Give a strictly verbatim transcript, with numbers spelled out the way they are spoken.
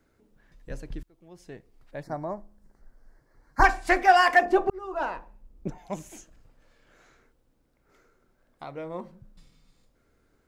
E essa aqui fica com você. Fecha a mão. Nossa. Abre a mão.